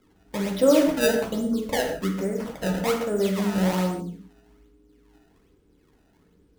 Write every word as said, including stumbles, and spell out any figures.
The majority of English speakers prefer to live in Malawi.